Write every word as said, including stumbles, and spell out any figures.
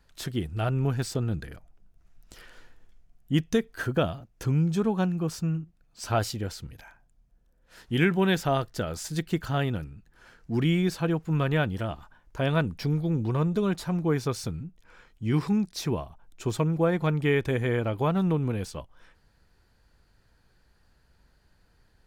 측이 난무했었는데요. 이때 그가 등주로 간 것은 사실이었습니다. 일본의 사학자 스즈키 카이는 우리 사료뿐만이 아니라 다양한 중국 문헌 등을 참고해서 쓴 유흥치와 조선과의 관계에 대해라고 하는 논문에서